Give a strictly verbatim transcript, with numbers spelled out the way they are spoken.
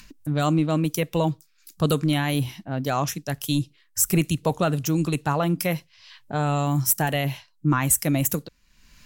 veľmi, veľmi teplo. Podobne aj ďalší taký skrytý poklad v džungli Palenque, staré majské mesto,